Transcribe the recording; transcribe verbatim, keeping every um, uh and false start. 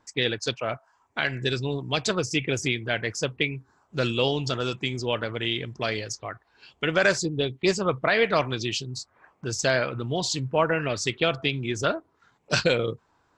scale, et cetera. And there is no much of a secrecy in that, excepting the loans and other things what every employee has got. But whereas in the case of a private organizations, the, the most important or secure thing is a